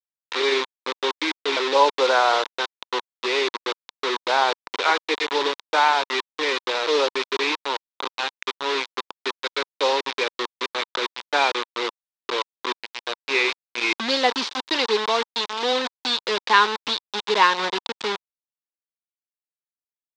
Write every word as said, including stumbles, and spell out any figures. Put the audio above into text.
eh, l'opera anche dei volontari eccetera. Allora vedremo anche noi come Chiesa Cattolica dobbiamo aiutare nella discussione coinvolti in molti eh, campi di grano.